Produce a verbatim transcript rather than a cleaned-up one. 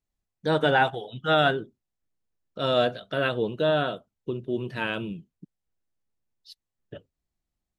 ก็กลาโหมก็เออกลาโหมก็คุณภูมิธรรม